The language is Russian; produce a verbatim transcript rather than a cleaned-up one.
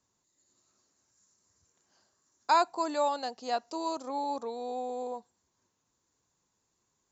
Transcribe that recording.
акуленок я туруру